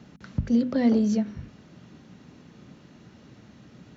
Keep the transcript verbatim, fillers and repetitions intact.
клипы ализе